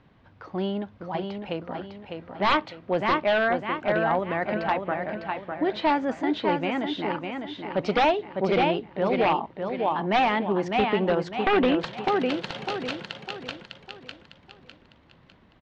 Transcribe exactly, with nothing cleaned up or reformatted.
clean white paper. paper. That was that the era was that of the all-American typewriter, typewriter, which has essentially which has vanished, essentially now. vanished now. But today, but we're today, Bill Wall, Bill Wall, a man who is keeping those QWERTY, QWERTY, QWERTY, QWERTY,